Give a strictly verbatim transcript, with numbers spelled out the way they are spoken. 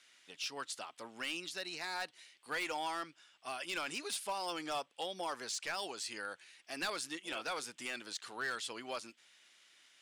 at shortstop. The range that he had, great arm, uh, you know, and he was following up. Omar Vizquel was here, and that was, you know, that was at the end of his career, so he wasn't